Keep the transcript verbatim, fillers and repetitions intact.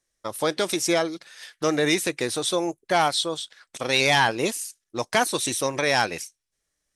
Una fuente oficial donde dice que esos son casos reales. Los casos sí son reales.